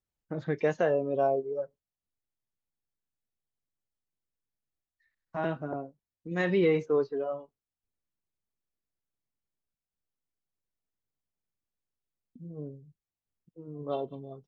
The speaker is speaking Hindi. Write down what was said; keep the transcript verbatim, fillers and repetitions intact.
कैसा है मेरा आइडिया? हाँ हाँ, मैं भी यही सोच रहा हूँ। हम्म। हम्म, बात बात